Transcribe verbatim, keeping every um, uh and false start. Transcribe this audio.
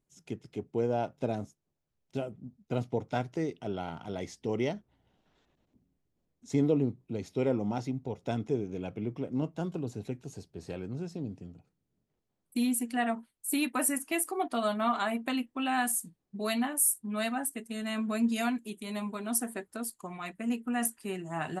que, que pueda trans, tra, transportarte a la, a la historia, siendo lo, la historia lo más importante de, de la película, no tanto los efectos especiales. No sé si me entiendes. Sí, sí, claro. Sí, pues es que es como todo, ¿no? Hay películas buenas, nuevas, que tienen buen guión y tienen buenos efectos, como hay películas que la, la